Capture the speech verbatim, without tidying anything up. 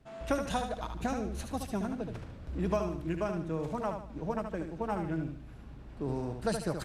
그냥 다 그냥 섞어서 그냥 하는 거죠. 일반 일반 저 혼합 혼합 혼합 이런 그 플라스틱